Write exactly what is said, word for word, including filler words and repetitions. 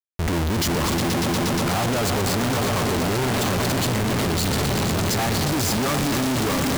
درود قبل از بازی تاکتیک نمی‌دونست و تاکید زیادی روی دارد